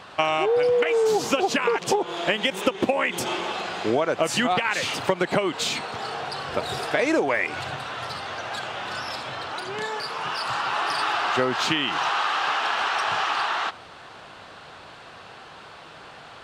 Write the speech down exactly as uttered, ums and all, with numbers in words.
Up and makes the shot and gets the point. What a touch. You got it from the coach. The fadeaway. Zhou Qi.